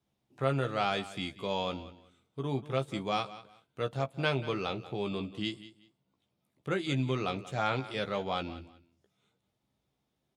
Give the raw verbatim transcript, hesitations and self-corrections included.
พระนารายณ์สี่กรรูปพระศิวะประทับนั่งบนหลังโคนนทิพระอินทร์บนหลังช้างเอราวัณ